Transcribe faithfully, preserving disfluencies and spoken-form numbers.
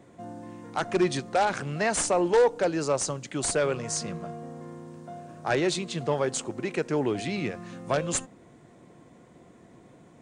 acreditar nessa localização de que o céu é lá em cima. Aí a gente então vai descobrir que a teologia vai nos